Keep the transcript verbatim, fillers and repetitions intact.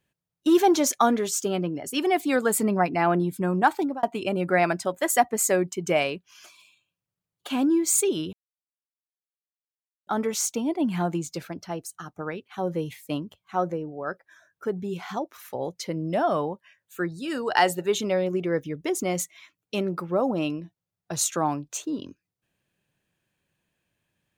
even just understanding this, even if you're listening right now and you've known nothing about the Enneagram until this episode today, can you see understanding how these different types operate, how they think, how they work could be helpful to know for you as the visionary leader of your business in growing a strong team?